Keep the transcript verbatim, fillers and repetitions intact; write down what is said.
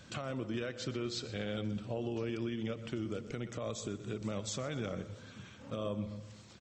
time of the Exodus and all the way leading up to that Pentecost at, at Mount Sinai. Um,